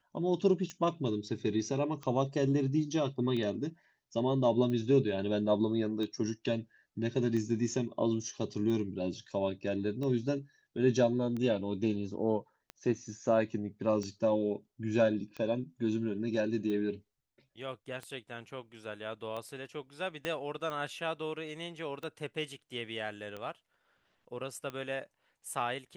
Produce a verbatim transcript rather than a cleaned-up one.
Ama oturup hiç bakmadım Seferihisar, ama Kavak Yelleri deyince aklıma geldi. Zamanında ablam izliyordu yani. Ben de ablamın yanında çocukken ne kadar izlediysem az buçuk hatırlıyorum birazcık Kavak Yelleri'ni. O yüzden böyle canlandı yani, o deniz, o sessiz sakinlik, birazcık daha o güzellik falan gözümün önüne geldi diyebilirim. Yok, gerçekten çok güzel ya, doğasıyla çok güzel. Bir de oradan aşağı doğru inince orada Tepecik diye bir yerleri var. Orası da böyle sahil